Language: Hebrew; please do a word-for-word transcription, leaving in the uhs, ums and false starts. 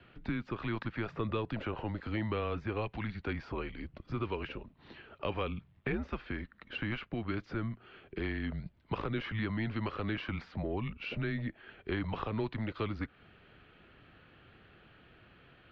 צריך להיות לפי הסטנדרטים שאנחנו מכירים בזירה הפוליטית הישראלית, זה דבר ראשון. אבל אין ספק שיש פה בעצם אה, מחנה של ימין ומחנה של שמאל, שני אה, מחנות אם נקרא לזה